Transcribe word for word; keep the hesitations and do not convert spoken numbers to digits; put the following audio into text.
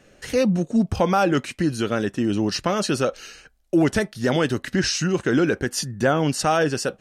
très beaucoup, pas mal occupés durant l'été, eux autres. Je pense que ça, autant que Guillermo est occupé, je suis sûr que là, le petit downside de cette